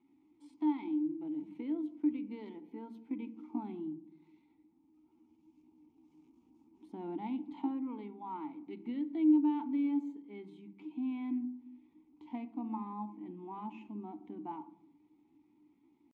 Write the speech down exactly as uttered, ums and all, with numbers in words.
stain, but it feels pretty good. It feels pretty clean. So it ain't totally white. The good thing about this is you can take them off and wash them up to about